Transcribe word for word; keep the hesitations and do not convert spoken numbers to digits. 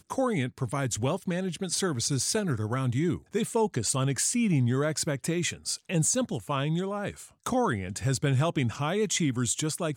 Corient provides wealth management services centered around you. They focus on exceeding your expectations and simplifying your life. Corient has been helping high achievers just like